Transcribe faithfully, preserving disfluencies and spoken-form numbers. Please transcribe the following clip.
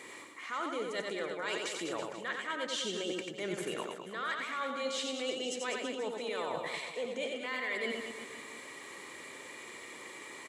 How did Zephyr Wright feel? Not how did she make them feel? Not how did she make these white people feel? It didn't matter. And then